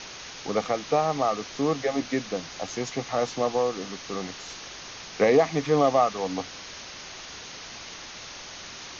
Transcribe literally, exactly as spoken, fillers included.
ودخلتها مع دكتور جامد جدا اسسني في حاجه اسمها باور الكترونكس، ريحني فيما بعد والله.